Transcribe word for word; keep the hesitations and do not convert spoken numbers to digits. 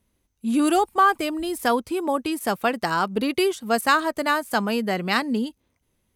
યુરોપમાં તેમની સૌથી મોટી સફળતા બ્રિટિશ વસાહતના સમય દરમિયાનની